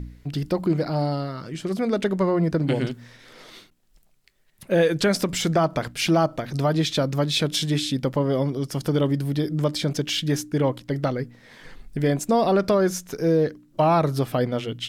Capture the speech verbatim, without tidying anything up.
TikToku i mówię, a już rozumiem, dlaczego popełnił ten błąd. Mhm. Często przy datach, przy latach, dwadzieścia, dwadzieścia, trzydzieści, to powie on, co wtedy robi dwa tysiące trzydziesty rok i tak dalej. Więc no, ale to jest y, bardzo fajna rzecz.